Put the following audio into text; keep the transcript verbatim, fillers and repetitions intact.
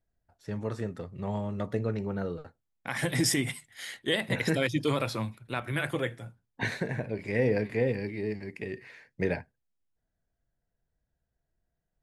Cien por ciento. No, no tengo ninguna duda. Ah, sí, Eh, esta vez sí tuve razón. La primera correcta. Ok, ok, ok, ok. Mira,